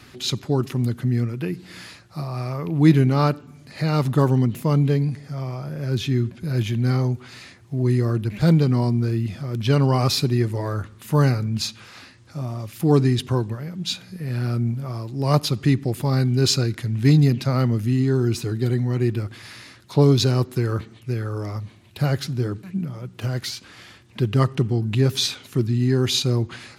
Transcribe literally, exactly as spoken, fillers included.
support from the community. Uh, we do not have government funding, uh, as you as you know. We are dependent on the uh, generosity of our friends uh, for these programs, and uh, lots of people find this a convenient time of year as they're getting ready to close out their their uh, tax their uh, tax deductible gifts for the year. So